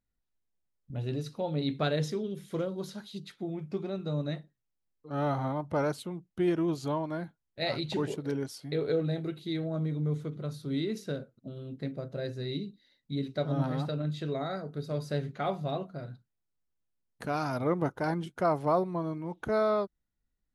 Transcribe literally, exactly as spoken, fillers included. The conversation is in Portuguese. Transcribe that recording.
Mas eles comem. E parece um frango, só que, tipo, muito grandão, né? Aham, parece um peruzão, né? É, A e coxa tipo, dele assim. eu, eu lembro que um amigo meu foi pra Suíça um tempo atrás aí, e ele tava num Aham. restaurante lá, o pessoal serve cavalo, cara. Caramba, carne de cavalo, mano, eu nunca.